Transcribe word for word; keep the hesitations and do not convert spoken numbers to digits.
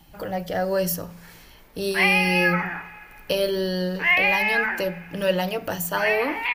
con la que hago eso. Y el, el año ante- no, el año pasado